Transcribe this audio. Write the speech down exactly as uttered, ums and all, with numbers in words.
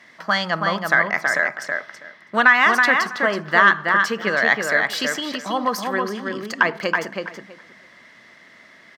playing a playing Mozart, a Mozart excerpt. excerpt. When I asked when her I asked to play her to that, play that particular, particular excerpt, excerpt, she seemed, she seemed almost, almost relieved. relieved. I picked, I picked